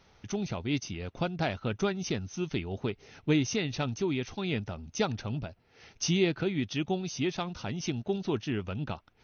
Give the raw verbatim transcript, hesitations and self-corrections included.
中小微企业宽带和专线资费优惠，为线上就业创业等降成本。企业可与职工协商弹性工作制稳岗，